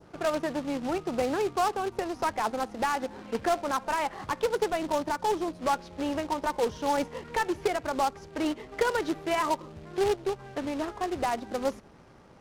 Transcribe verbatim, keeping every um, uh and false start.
Para você dormir muito bem, não importa onde seja a sua casa, na cidade, no campo, na praia, aqui você vai encontrar conjuntos box spring, vai encontrar colchões, cabeceira para box spring, cama de ferro, tudo da melhor qualidade para você.